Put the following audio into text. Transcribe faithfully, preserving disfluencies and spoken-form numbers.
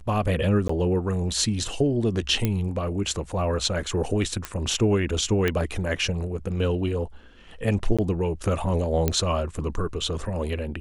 Bob had entered the lower room, seized hold of the chain by which the flour sacks were hoisted from story to story by connection with the mill wheel, and pulled the rope that hung alongside for the purpose of throwing it into